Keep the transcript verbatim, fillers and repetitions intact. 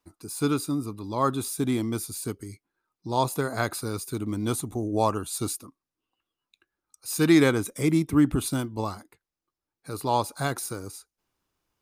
the citizens of the largest city in Mississippi lost their access to the municipal water system. A city that is eighty-three percent Black has lost access